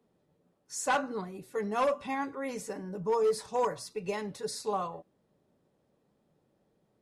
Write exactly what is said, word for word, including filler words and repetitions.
Suddenly, for no apparent reason, the boy's horse began to slow.